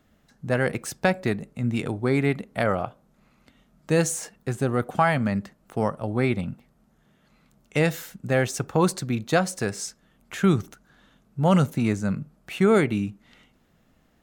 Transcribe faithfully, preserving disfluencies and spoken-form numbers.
that are expected in the awaited era. This is the requirement for awaiting. If there's supposed to be justice, truth, monotheism, purity,